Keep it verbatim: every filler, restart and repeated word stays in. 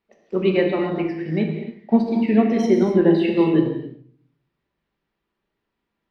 obligatoirement exprimé, constitue l'antécédent de la subordonnée.